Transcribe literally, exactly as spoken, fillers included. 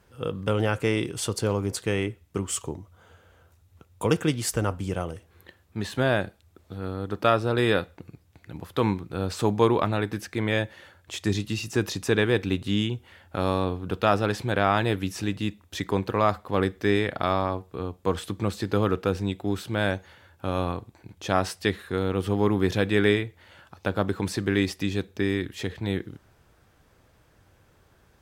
byl nějaký sociologický průzkum. Kolik lidí jste nabírali? My jsme dotázali, nebo v tom souboru analytickým je čtyři tisíce třicet devět lidí. Dotázali jsme reálně víc lidí při kontrolách kvality a prostupnosti toho dotazníku jsme část těch rozhovorů vyřadili, a tak, abychom si byli jistí, že ty všechny